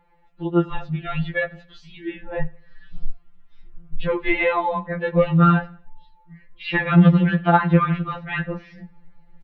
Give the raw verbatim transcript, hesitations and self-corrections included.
todas as milhões de metas possíveis, né? Joguei a categoria básica, chegamos na metade hoje das metas.